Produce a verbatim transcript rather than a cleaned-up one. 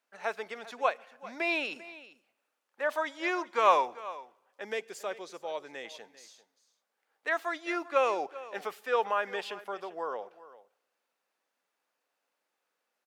has been given to what? Me. Therefore you go and make disciples of all the nations. Therefore you go and fulfill my mission for the world.